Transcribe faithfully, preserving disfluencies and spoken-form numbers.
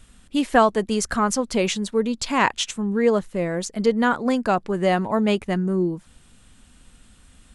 He felt that these consultations were detached from real affairs and did not link up with them or make them move.